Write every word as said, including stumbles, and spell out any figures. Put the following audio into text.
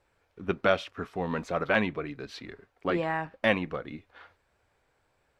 the best performance out of anybody this year. Like, yeah. anybody.